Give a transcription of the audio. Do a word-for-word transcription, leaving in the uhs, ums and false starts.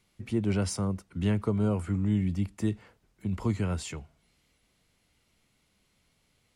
les pieds de Jacinthe, bien qu'Omer voulût lui dicter une procuration.